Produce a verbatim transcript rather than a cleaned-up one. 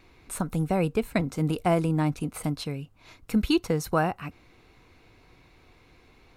Something very different in the early nineteenth century. Computers were